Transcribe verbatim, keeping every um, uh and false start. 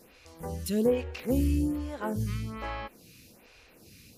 te l'écrire.